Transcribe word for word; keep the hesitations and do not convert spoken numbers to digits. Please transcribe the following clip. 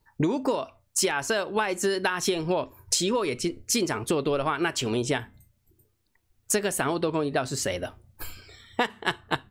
如果假设外资拉现货，期货也进进场做多的话，那请问一下，这个散户多空力道是谁的？